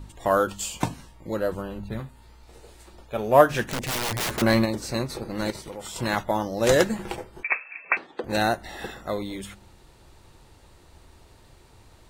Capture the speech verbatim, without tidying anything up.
parts, whatever into. Got a larger container here for ninety-nine cents with a nice little snap-on lid that I will use